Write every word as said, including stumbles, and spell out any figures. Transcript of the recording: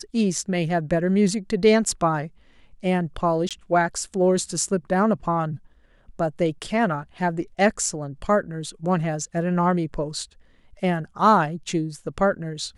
East may have better music to dance by and polished wax floors to slip down upon, but they cannot have the excellent partners one has at an army post, and I choose the partners.